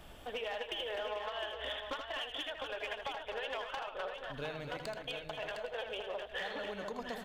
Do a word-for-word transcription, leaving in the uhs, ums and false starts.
divertido, más, más tranquilo con lo que nos pase, no enojarnos. Realmente, Carmen, Carmen, bueno, ¿cómo está